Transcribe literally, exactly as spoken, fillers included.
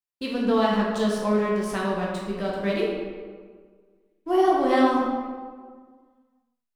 even though I have just ordered the samovar to be got ready? Well, well,